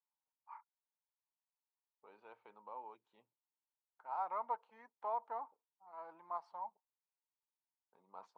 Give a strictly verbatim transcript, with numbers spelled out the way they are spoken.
Pois é, foi no baú aqui. Caramba, que top, ó. A animação. A animação